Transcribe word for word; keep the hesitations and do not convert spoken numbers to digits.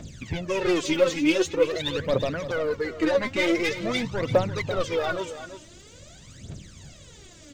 y fin de reducir los siniestros en el departamento. Créanme que es muy importante que los ciudadanos